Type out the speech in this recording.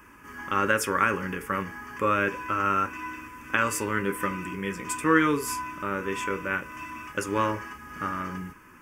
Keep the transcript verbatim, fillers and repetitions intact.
Uh, that's where I learned it from. But uh, I also learned it from the Amazing Tutorials. Uh, they showed that as well. Um,